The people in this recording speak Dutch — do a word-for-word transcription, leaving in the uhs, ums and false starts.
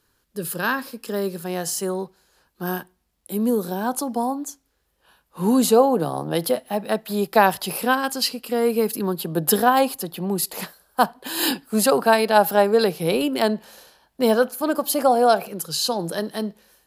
de vraag gekregen van ja, Sil, maar Emiel Ratelband? Hoezo dan? Weet je, heb, heb je je kaartje gratis gekregen? Heeft iemand je bedreigd dat je moest gaan? Hoezo ga je daar vrijwillig heen? En nee, dat vond ik op zich al heel erg interessant. En, en